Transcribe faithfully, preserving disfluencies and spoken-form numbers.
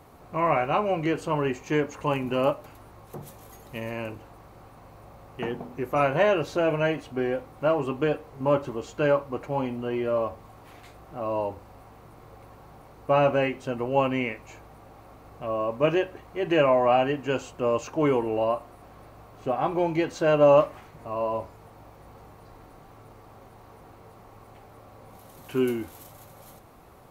Alright, I'm going to get some of these chips cleaned up, and it, if I had a seven eighths bit, that was a bit much of a step between the uh, uh, five eighths and the one inch. Uh, but it, it did alright, it just uh, squealed a lot. So I'm going to get set up uh, to